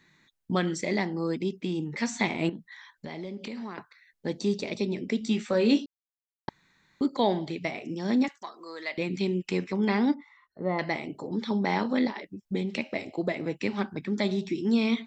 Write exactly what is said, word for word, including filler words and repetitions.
Mình sẽ là người đi tìm khách sạn và lên kế hoạch và chi trả cho những cái chi phí. Cuối cùng thì bạn nhớ nhắc mọi người là đem thêm kem chống nắng và bạn cũng thông báo với lại bên các bạn của bạn về kế hoạch mà chúng ta di chuyển nha.